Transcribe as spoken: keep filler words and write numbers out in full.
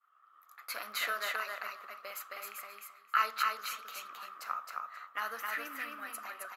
To ensure, to ensure that, that I had the best place, I chose He Came on top. Now the now three main ones I looked